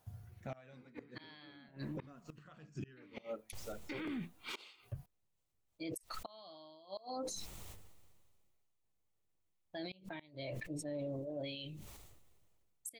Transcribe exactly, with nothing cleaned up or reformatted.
No, I don't think it did. Um, I'm not surprised to hear it, though. That makes sense. It's called... Let me find it, because I really... Is it